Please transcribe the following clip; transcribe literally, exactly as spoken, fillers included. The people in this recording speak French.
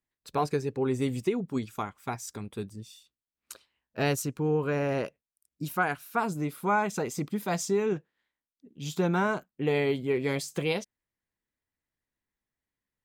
Tu penses que c'est pour les éviter ou pour y faire face, comme tu as dit? Euh, c'est pour euh, y faire face des fois. Ça, c'est plus facile. Justement, il y, y a un stress.